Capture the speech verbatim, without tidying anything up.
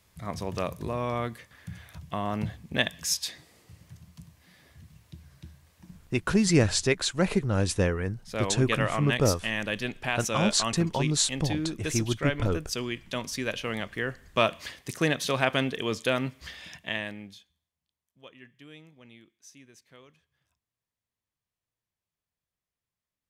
console.log on next. The ecclesiastics recognized therein so the token we get our from next, above, and I didn't pass and a asked him on the spot into if he would be method, so we don't see that showing up here. But the cleanup still happened; it was done. And what you're doing when you see this code